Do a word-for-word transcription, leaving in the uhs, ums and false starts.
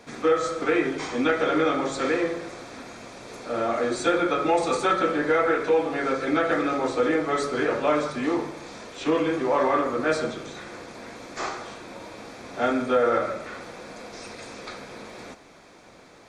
Verse three, إِنَّكَ لَمِنَ الْمُرْسَلِينَ. Uh, I asserted that most assertively Gabriel told me that إِنَّكَ مِنَ الْمُرْسَلِينَ, verse three, applies to you. Surely you are one of the messengers. And uh,